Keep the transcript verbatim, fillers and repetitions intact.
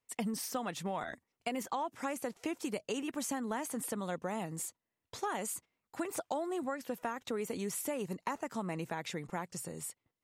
and so much more. And is all priced at fifty to eighty percent less than similar brands. Plus, Quince only works with factories that use safe and ethical manufacturing practices.